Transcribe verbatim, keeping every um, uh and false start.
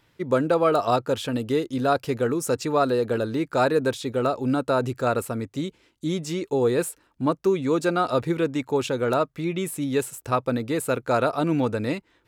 ಈ ಬಂಡವಾಳ ಆಕರ್ಷಣೆಗೆ ಇಲಾಖೆಗಳು ಸಚಿವಾಲಯಗಳಲ್ಲಿ ಕಾರ್ಯದರ್ಶಿಗಳ ಉನ್ನತಾಧಿಕಾರ ಸಮಿತಿ ಇಜಿಒಎಸ್ ಮತ್ತು ಯೋಜನಾ ಅಭಿವೃದ್ಧಿ ಕೋಶಗಳ ಪಿಡಿಸಿಎಸ್ ಸ್ಥಾಪನೆಗೆ ಸರ್ಕಾರ ಅನುಮೋದನೆ